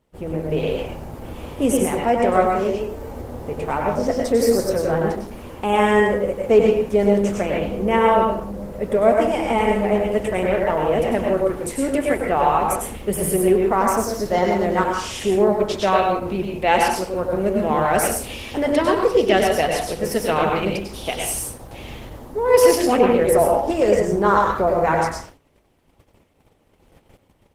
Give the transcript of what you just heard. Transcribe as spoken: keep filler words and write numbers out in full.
human being. He's met by Dorothy. They travel to Switzerland, and they begin the training. Now, Dorothy and, and the trainer, Elliot, have worked with two different dogs. This is a new process for them, and they're not sure which dog would be best with working with Morris. And the dog that he does best with is a dog named Kiss. Morris is twenty years old. He is not going back to